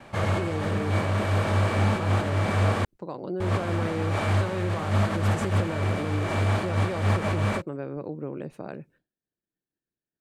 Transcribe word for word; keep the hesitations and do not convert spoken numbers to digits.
på gång. Och nu börjar man ju, det har ju varit augusti-siffrorna, men jag, jag tror inte att man behöver vara orolig för